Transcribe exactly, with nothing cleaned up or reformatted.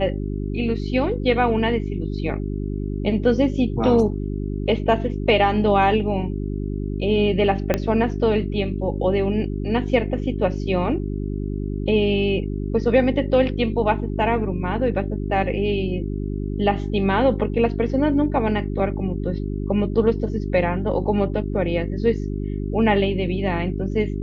ilusión lleva a una desilusión. Entonces, si Wow. tú estás esperando algo eh, de las personas todo el tiempo o de un- una cierta situación, eh, pues obviamente todo el tiempo vas a estar abrumado y vas a estar eh, lastimado porque las personas nunca van a actuar como tú, es- como tú lo estás esperando o como tú actuarías. Eso es una ley de vida. Entonces,